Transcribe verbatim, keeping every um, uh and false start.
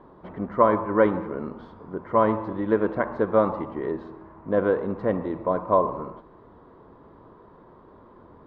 contrived arrangements that tried to deliver tax advantages never intended by Parliament.